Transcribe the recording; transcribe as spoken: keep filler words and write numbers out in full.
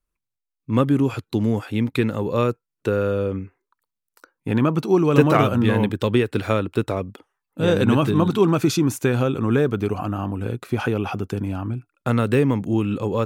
ما بيروح الطموح. يمكن أوقات يعني ما بتقول ولا مرة إنه يعني بطبيعة الحال بتتعب يعني إيه إنه ما, ما بتقول ما في شيء مستاهل إنه ليه بدي روح أنا أعمل هيك في حيال لحد تاني يعمل. أنا دايما بقول أوقات